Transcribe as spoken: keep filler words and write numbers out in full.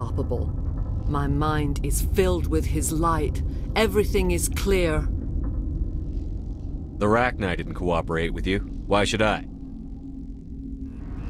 unstoppable. My mind is filled with his light. Everything is clear. The Rachni didn't cooperate with you. Why should I?